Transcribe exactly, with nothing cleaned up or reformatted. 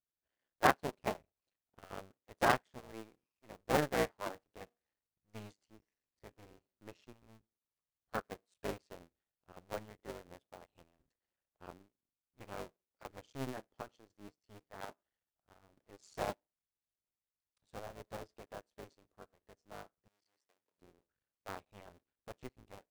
That's okay. Um, it's actually, you know, very, very hard to get these teeth to be machine perfect spacing um, when you're doing this by hand. Um, you know, a machine that punches these teeth out um, is set so that it does get that spacing perfect. It's not the easiest thing to do by hand, but you can get